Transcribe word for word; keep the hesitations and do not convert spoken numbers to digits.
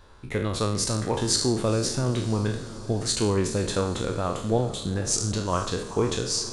He could not understand what his schoolfellows found in women, or the stories they told about wantonness and delight of coitus.